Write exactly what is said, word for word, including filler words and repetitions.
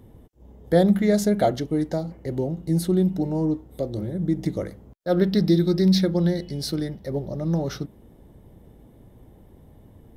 প্যানক্রিয়াসের কার্যকারিতা এবং ইনসুলিন পুনরুৎপাদনের বৃদ্ধি করে। ট্যাবলেটটি দীর্ঘদিন সেবনে ইনসুলিন এবং অন্যান্য ওষুধ